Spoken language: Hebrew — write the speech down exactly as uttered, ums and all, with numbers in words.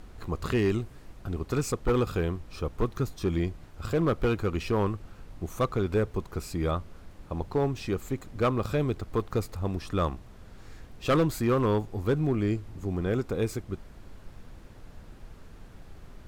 כמתחיל, אני רוצה לספר לכם שהפודקאסט שלי, החל מהפרק הראשון, מופק על ידי הפודקאסייה, המקום שיפיק גם לכם את הפודקאסט המושלם. שלום סיונוב עובד מולי והוא מנהל את העסק ב...